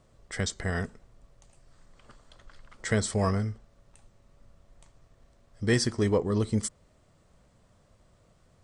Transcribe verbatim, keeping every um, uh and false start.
transparent, transform him. And basically what we're looking for